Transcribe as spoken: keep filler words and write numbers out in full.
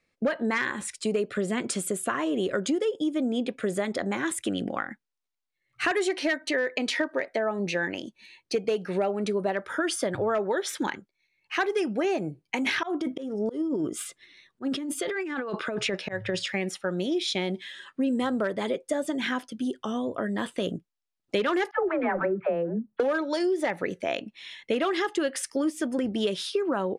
what mask do they present to society, or do they even need to present a mask anymore? How does your character interpret their own journey? Did they grow into a better person or a worse one? How did they win, and how did they lose? When considering how to approach your character's transformation, remember that it doesn't have to be all or nothing. They don't have to win everything or lose everything. They don't have to exclusively be a hero